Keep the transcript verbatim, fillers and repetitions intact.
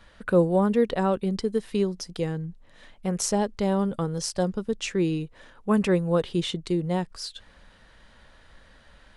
Marco wandered out into the fields again, and sat down on the stump of a tree, wondering what he should do next.